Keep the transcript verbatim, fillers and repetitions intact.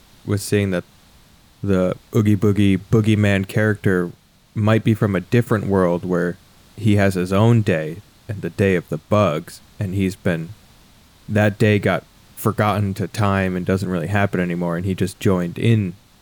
was saying that the Oogie Boogie Boogeyman character might be from a different world where he has his own day and the day of the bugs, and he's been that day got forgotten to time and doesn't really happen anymore, and he just joined in